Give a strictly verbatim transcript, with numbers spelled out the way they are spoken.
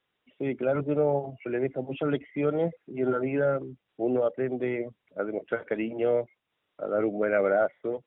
Sí, claro que uno se le deja muchas lecciones y en la vida uno aprende a demostrar cariño, a dar un buen abrazo,